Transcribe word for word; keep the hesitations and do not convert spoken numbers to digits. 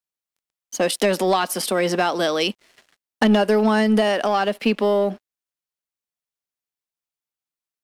So there's lots of stories about Lily. Another one that a lot of people